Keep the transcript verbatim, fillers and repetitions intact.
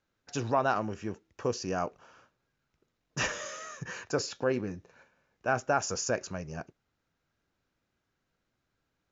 Just run at him with your pussy out. Just screaming. That's that's a sex maniac.